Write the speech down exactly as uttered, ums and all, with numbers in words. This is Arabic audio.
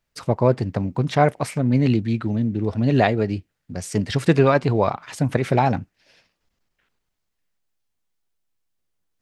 صفقات انت ما كنتش عارف اصلا مين اللي بيجي ومين بيروح، مين اللعيبه دي، بس انت شفت دلوقتي هو احسن فريق في العالم.